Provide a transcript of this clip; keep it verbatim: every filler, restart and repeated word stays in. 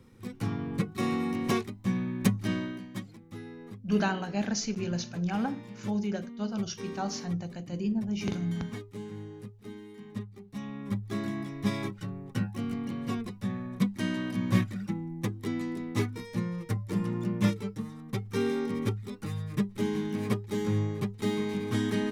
Durant la Guerra Civil Espanyola fou director de l'Hospital Santa Caterina de Girona.